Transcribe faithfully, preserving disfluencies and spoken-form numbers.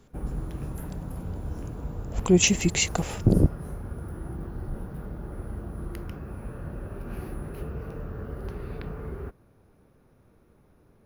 включи фиксиков